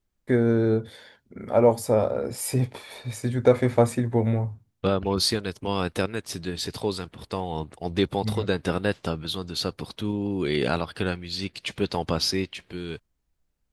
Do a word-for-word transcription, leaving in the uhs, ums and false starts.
que, alors ça, c'est, c'est tout à fait facile pour moi. Bah, moi aussi, honnêtement, Internet, c'est de, c'est trop important. On, on dépend trop Ouais. d'Internet, t'as besoin de ça pour tout. Et alors que la musique, tu peux t'en passer, tu peux.